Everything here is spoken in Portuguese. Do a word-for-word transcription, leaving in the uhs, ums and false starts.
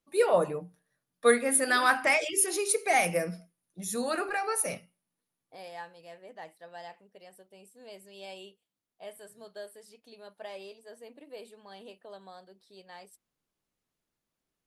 piolho, porque senão até isso a gente pega. Juro pra você. É, amiga, é verdade. Trabalhar com criança tem isso mesmo. E aí, essas mudanças de clima pra eles, eu sempre vejo mãe reclamando que na